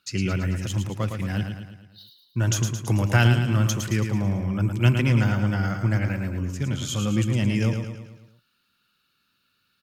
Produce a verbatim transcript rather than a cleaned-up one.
si lo analizas un poco al final, no han sufrido, como tal, no han sufrido como, no han, no han tenido una, una, una gran evolución. Eso son lo mismo y han ido